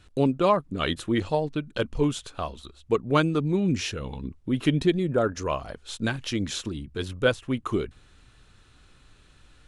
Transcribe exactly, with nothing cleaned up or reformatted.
On dark nights, we halted at post houses, but when the moon shone, we continued our drive, snatching sleep as best we could.